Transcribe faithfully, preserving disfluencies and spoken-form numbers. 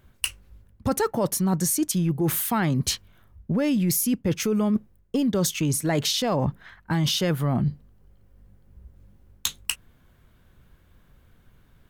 Port Harcourt na the city you go find where you see petroleum industries like Shell and Chevron.